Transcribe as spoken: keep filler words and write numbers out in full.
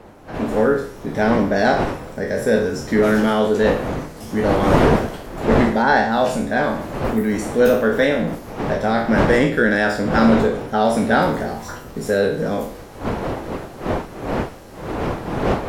and forth to town and back, like I said, is two hundred miles a day. We don't want to do it. If we buy a house in town, would we split up our family? I talked to my banker and asked him how much a house in town costs. He said, you know,